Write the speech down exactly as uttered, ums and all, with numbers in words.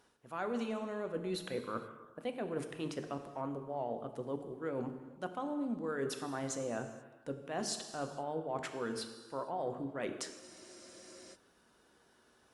If I were the owner of a newspaper, I think I would have painted up on the wall of the local room the following words from Isaiah, the best of all watchwords for all who write.